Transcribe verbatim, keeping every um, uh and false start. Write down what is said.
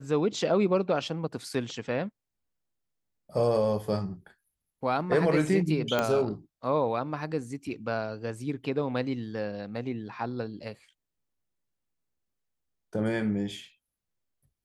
تزودش قوي برضو عشان ما تفصلش، فاهم؟ اه اه فاهمك. واهم هي حاجه مرتين الزيت دي مش يبقى، هزود. اه واهم حاجه الزيت يبقى غزير كده ومالي ال- مالي الحله للاخر. تمام ماشي.